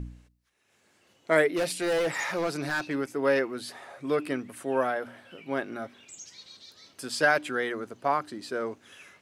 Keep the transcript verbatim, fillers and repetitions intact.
All right, yesterday I wasn't happy with the way it was looking before I went in a, to saturate it with epoxy, so